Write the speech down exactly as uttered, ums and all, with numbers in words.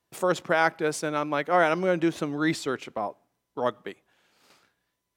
first practice, and I'm like, all right, I'm going to do some research about rugby.